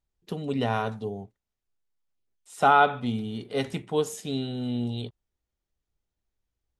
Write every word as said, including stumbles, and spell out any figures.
Muito molhado, sabe? É tipo assim.